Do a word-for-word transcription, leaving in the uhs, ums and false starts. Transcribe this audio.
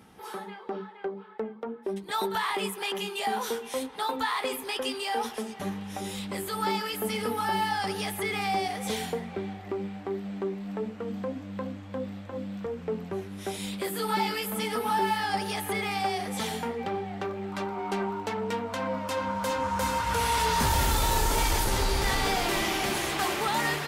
Nobody's making you, nobody's making you. It's the way we see the world, yes it is. It's the way we see the world, yes it is.